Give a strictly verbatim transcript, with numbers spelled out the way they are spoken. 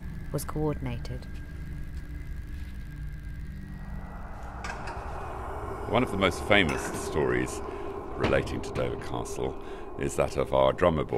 was coordinated. One of the most famous stories relating to Dover Castle is that of our drummer boy,